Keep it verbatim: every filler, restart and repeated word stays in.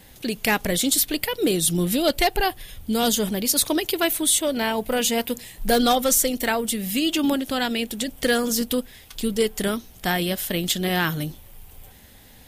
explicar para a gente, explicar mesmo, viu? Até para nós jornalistas, como é que vai funcionar o projeto da nova central de vídeo monitoramento de trânsito que o Detran está aí à frente, né, Arlen?